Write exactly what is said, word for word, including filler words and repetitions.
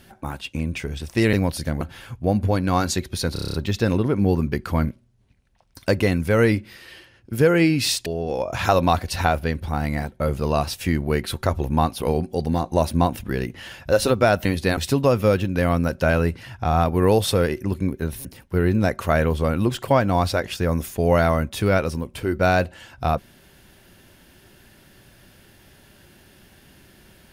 much interest. Ethereum wants to go one point nine six percent, so just down a little bit more than Bitcoin. Again, very, very store how the markets have been playing out over the last few weeks or couple of months or, or the last month, really. That's not a bad thing. It's down. We're still divergent there on that daily. Uh, we're also looking at, we're in that cradle zone. It looks quite nice, actually, on the four hour and two hour. Doesn't look too bad. Uh,